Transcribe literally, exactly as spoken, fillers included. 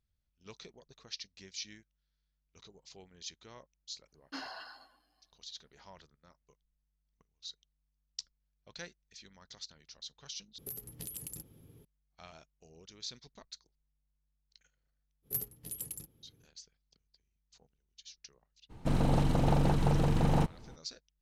look at what the question gives you, look at what formulas you've got, select the right one. Of course, it's going to be harder than that, but we'll see. Okay, if you're in my class now, you try some questions, uh, or do a simple practical. Uh, so there's the, the, the formula we just derived. And I think that's it.